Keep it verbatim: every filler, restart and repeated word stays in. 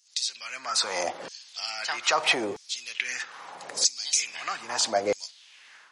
ဒီဇင်ဘာထဲမှာဆိုရင်အာဒီကြောက်ဖြူဂျင်းတဲ့တွဲစီမံကိန်းပေါ့နော်ဒီနေ့စီမံကိန်း